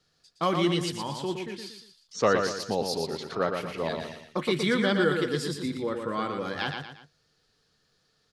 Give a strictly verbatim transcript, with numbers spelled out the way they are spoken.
Oh, do you mean small soldiers? Sorry, Sorry small, small soldiers. soldiers. Correction, John. Yeah. Okay, do you remember? Okay, this is deep lore for Ottawa. At